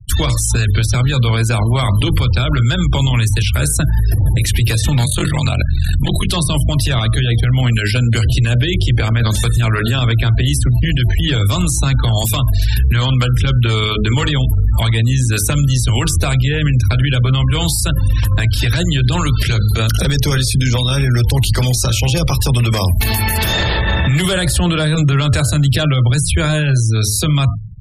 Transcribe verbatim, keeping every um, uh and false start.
Thouarcey peut servir de réservoir d'eau potable même pendant les sécheresses. Explication dans ce journal. Beaucoup de temps sans frontières accueille actuellement une jeune burkinabé qui permet d'entretenir le lien avec un pays soutenu depuis vingt-cinq ans. Enfin, le handball club de, de Mauléon organise samedi son All-Star Game. Il traduit la bonne ambiance qui règne dans le club. La météo à l'issue du journal et le temps qui commence à changer à partir de demain. Nouvelle action de, la, de l'intersyndicale brestoise ce matin.